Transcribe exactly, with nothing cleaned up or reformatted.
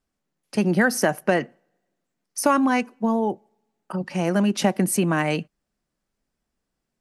taking care of stuff. But so I'm like, well, okay, let me check and see my